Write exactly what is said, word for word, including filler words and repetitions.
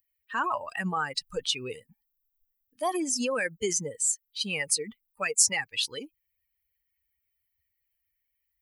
How am I to put you in?" "That is your business," she answered, quite snappishly.